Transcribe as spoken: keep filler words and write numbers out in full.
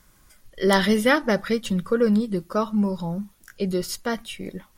La réserve abrite une colonie de cormorans et de spatules.